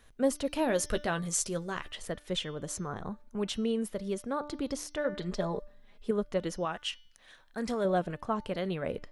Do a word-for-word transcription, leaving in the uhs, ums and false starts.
Mister Karras put down his steel latch, said Fisher with a smile, which means that he is not to be disturbed until... He looked at his watch. Until eleven o'clock at any rate.